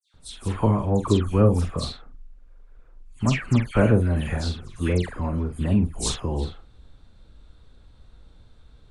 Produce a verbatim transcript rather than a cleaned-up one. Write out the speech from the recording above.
So far all goes well with us. Much, much better than it has late on with many poor souls.